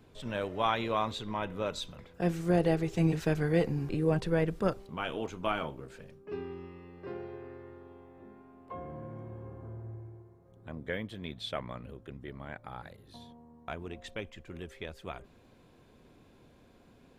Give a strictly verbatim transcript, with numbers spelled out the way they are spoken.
To know why you answered my advertisement. I've read everything you've ever written. You want to write a book? My autobiography. I'm going to need someone who can be my eyes. I would expect you to live here throughout.